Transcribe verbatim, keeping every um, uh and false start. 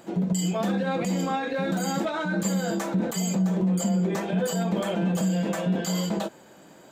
माझ्या भीमाच्या नावात